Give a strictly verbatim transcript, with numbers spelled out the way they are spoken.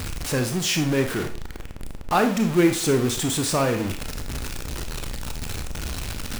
says this shoemaker, I do great service to society.